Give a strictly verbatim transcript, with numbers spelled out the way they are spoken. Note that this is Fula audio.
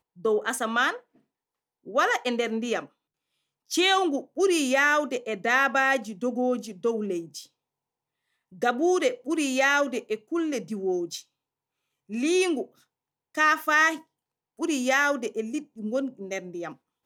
dow asaman wala e nder ndiyam. Cewngu ɓuri yawde e daabaji dogoji dow leydi. Gaɓuure ɓuri yawde e kulle diwoji. Liingu kaafahi ɓuri yawde e liɗɗi gonɗi nder ndiyam.